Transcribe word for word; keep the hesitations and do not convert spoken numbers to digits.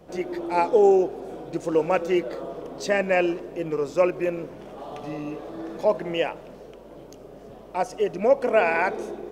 are all diplomatic channel in resolving the cognia. As a Democrat,